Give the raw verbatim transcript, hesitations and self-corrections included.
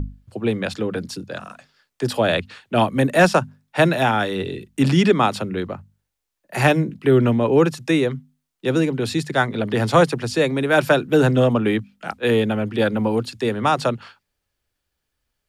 problem med at slå den tid der. Nej. Det tror jeg ikke. Nå, men altså, han er øh, elite-maratonløber. Han blev nummer otte til D M. Jeg ved ikke, om det var sidste gang, eller om det er hans højeste placering, men i hvert fald ved han noget om at løbe, ja. øh, når man bliver nummer otte til D M i maraton.